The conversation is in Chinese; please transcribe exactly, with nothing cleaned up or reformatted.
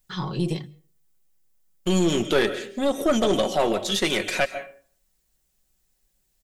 好一点。嗯，对，因为混动的话，我之前也开。